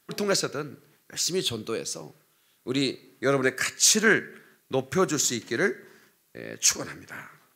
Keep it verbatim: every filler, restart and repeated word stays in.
통해서든 열심히 전도해서 우리 여러분의 가치를 높여줄 수 있기를 축원합니다.